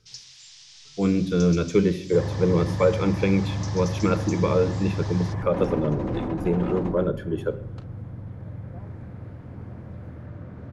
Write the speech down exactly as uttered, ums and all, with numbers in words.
Und äh, natürlich, wenn man es falsch anfängt, du hast Schmerzen überall, nicht halt der Muskelkater, sondern die Sehnen irgendwann natürlich halt